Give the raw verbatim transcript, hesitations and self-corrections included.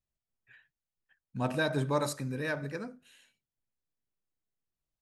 ما طلعتش بره اسكندريه قبل كده؟